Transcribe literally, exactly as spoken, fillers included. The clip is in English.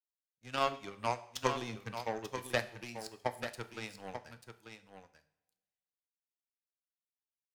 You know, you're not totally in control of your faculties, cognitively and all of that.